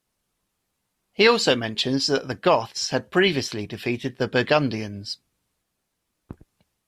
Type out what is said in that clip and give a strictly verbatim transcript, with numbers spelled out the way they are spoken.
He also mentions that the Goths had previously defeated the Burgundians.